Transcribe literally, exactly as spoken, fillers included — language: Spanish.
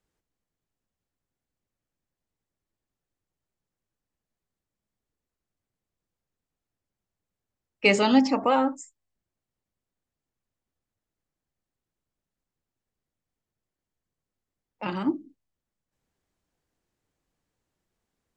¿Qué son los chapados? Ajá.